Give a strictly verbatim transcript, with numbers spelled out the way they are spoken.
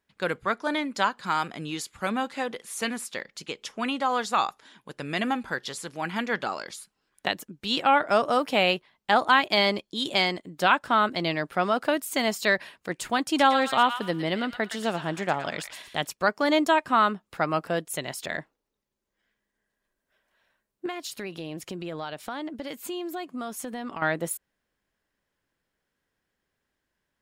Go to brooklinen dot com and use promo code SINISTER to get twenty dollars off with a minimum purchase of one hundred dollars. That's B R O O K L I N E N dot com and enter promo code SINISTER for twenty dollars off with a minimum purchase of one hundred dollars. That's brooklinen dot com, promo code SINISTER. Match three games can be a lot of fun, but it seems like most of them are the same.